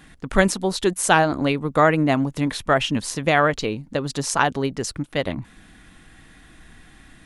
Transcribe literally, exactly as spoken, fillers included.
The principal stood silently, regarding them with an expression of severity that was decidedly discomfiting.